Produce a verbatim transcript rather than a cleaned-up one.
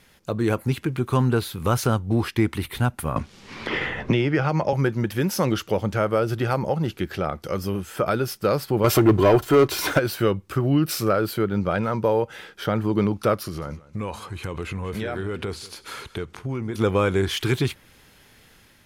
Aber ihr habt nicht mitbekommen, dass Wasser buchstäblich knapp war? Nee, wir haben auch mit, mit Winzern gesprochen teilweise, die haben auch nicht geklagt. Also für alles das, wo Wasser gebraucht wird, sei es für Pools, sei es für den Weinanbau, scheint wohl genug da zu sein. Noch, ich habe schon häufig ja. gehört, dass der Pool mittlerweile strittig